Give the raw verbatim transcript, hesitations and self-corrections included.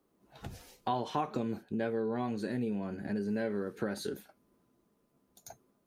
Al-Hakam never wrongs anyone and is never oppressive.